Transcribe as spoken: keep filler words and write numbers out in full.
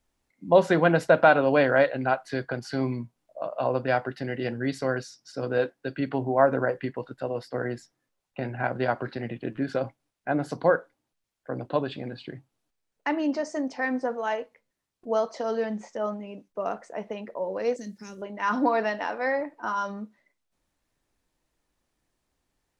mostly when to step out of the way, right? And not to consume uh, all of the opportunity and resource, so that the people who are the right people to tell those stories can have the opportunity to do so, and the support from the publishing industry. I mean, just in terms of like, will children still need books? I think always, and probably now more than ever. Um,